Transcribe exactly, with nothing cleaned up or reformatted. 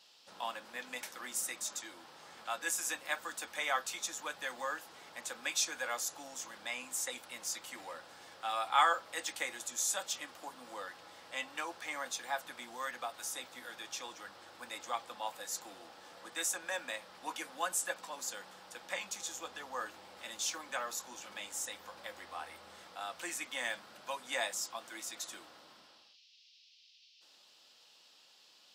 on Amendment three sixty-two. Uh, this is an effort to pay our teachers what they're worth and to make sure that our schools remain safe and secure. Uh, our educators do such important work, and no parent should have to be worried about the safety of their children when they drop them off at school. With this amendment, we'll get one step closer to paying teachers what they're worth and ensuring that our schools remain safe for everybody. Uh, please again, vote yes on three sixty-two.